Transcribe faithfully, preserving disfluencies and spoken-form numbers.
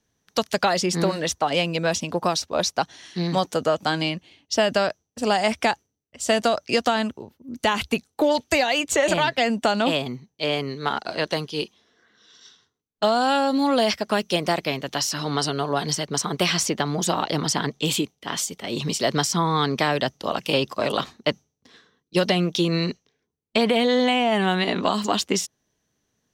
totta kai siis tunnistaa mm. jengi myös niin kuin kasvoista, mm. mutta tota niin, sä et ole sellainen ehkä, sä et ole jotain tähtikulttia itseesi rakentanut. En, en. Mä jotenkin, uh, mulle ehkä kaikkein tärkeintä tässä hommassa on ollut aina se, että mä saan tehdä sitä musaa ja mä saan esittää sitä ihmisille, että mä saan käydä tuolla keikoilla. Et jotenkin edelleen mä menen vahvasti